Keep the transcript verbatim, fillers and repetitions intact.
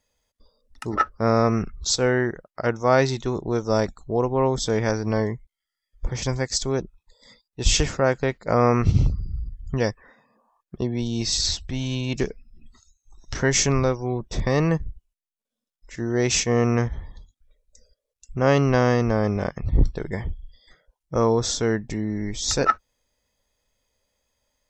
Ooh, um, so I advise you do it with like water bottle, so it has no potion effects to it. Just shift right click. Um, yeah, maybe speed, potion level ten, duration nine nine nine nine. There we go. I'll also do set